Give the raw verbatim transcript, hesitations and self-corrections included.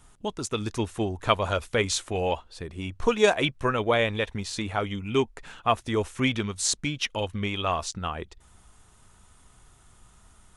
"What does the little fool cover her face for?" said he. "Pull your apron away and let me see how you look after your freedom of speech of me last night."